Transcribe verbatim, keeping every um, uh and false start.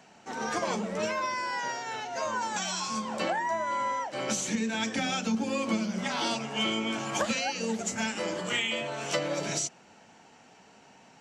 Come on. Yeah, go on. I said I got a woman, got a woman, way over time.